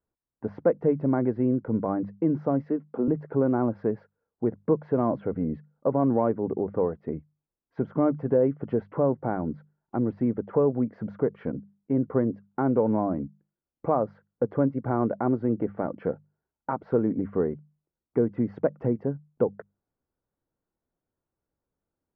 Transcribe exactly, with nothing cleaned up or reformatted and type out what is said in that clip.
The Spectator magazine combines incisive political analysis with books and arts reviews of unrivaled authority. Subscribe today for just twelve pounds and receive a twelve-week subscription in print and online, plus a twenty pound Amazon gift voucher, absolutely free. Go to spectator dot com.